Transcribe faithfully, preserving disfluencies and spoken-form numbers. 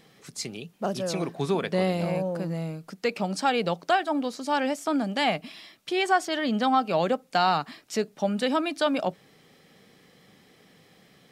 부친이 맞아요. 이 친구를 고소를 했거든요. 네, 그, 네. 그때 경찰이 넉 달 정도 수사를 했었는데 피해 사실을 인정하기 어렵다. 즉 범죄 혐의점이 없